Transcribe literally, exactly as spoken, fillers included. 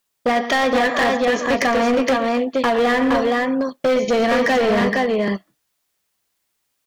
La talla, la talla artísticamente, hablando, hablando, es de gran calidad. calidad.